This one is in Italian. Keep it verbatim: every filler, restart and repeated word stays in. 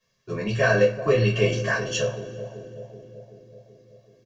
Domenicale quelli che il calcio.